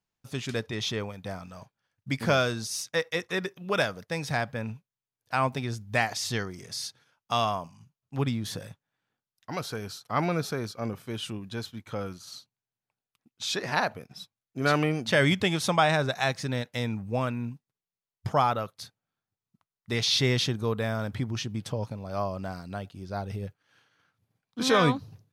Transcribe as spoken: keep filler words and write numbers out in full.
official that their share went down though, because mm. it, it, it whatever things happen. I don't think it's that serious. Um, what do you say? I'm gonna say it's. I'm gonna say it's unofficial just because shit happens. You know what I mean? Cherry, you think if somebody has an accident in one product, their share should go down and people should be talking like, "Oh, nah, Nike is out of here." No. Only,